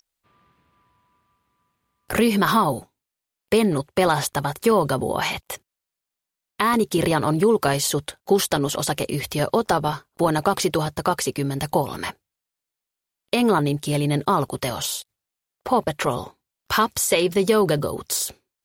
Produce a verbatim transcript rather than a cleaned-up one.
Ryhmä Hau. Pennut pelastavat joogavuohet. Äänikirjan on julkaissut kustannusosakeyhtiö Otava vuonna kaksituhattakaksikymmentäkolme. Englanninkielinen alkuteos. Paw Patrol. Pup Save the Yoga Goats.